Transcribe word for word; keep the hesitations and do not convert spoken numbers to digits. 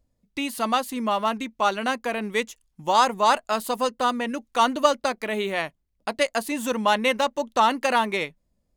ਵਿੱਤੀ ਸਮਾਂ ਸੀਮਾਵਾਂ ਦੀ ਪਾਲਣਾ ਕਰਨ ਵਿੱਚ ਵਾਰ ਵਾਰ ਅਸਫ਼ਲਤਾ ਮੈਨੂੰ ਕੰਧ ਵੱਲ ਧੱਕ ਰਹੀ ਹੈ, ਅਤੇ ਅਸੀਂ ਜ਼ੁਰਮਾਨੇ ਦਾ ਭੁਗਤਾਨ ਕਰਾਂਗੇ